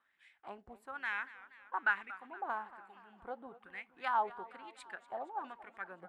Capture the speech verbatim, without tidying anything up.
É impulsionar a Barbie como marca, como um produto, né? E a autocrítica, ela não é uma propaganda